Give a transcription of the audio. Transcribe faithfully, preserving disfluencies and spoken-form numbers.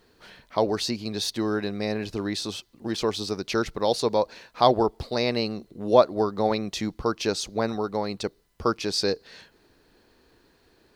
how we're seeking to steward and manage the resource, resources of the church, but also about how we're planning what we're going to purchase, when we're going to purchase it,